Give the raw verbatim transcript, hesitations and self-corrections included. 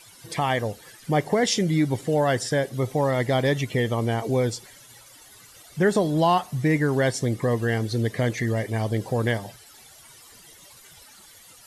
title. My question to you before I said before I got educated on that was, there's a lot bigger wrestling programs in the country right now than Cornell.